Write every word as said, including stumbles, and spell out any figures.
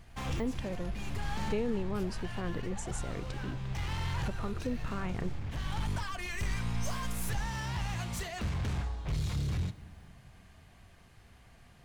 and Toto, the only ones who found it necessary to eat her pumpkin pie and